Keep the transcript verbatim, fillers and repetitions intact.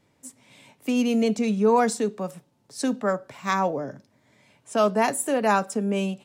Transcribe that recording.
feeding into your super superpower. So that stood out to me.